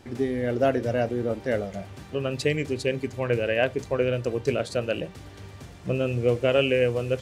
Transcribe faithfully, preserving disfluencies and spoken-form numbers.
ಇದು ಎಳ್ದಾಡಿದ್ದಾರೆ ಅದು ಇದು ಅಂತ ಹೇಳೋರೆ. ನನ್ನ ಚೈನ್ ಇತ್ತು, ಚೈನ್ ಕಿತ್ಕೊಂಡಿದ್ದಾರೆ. ಯಾಕೆ ಕಿತ್ಕೊಂಡಿದ್ದಾರೆ ಅಂತ ಗೊತ್ತಿಲ್ಲ. ಅಷ್ಟೊಂದಲ್ಲಿ ಒಂದೊಂದು ಕಾರಲ್ಲಿ ಒಂದು ಲಕ್ಷ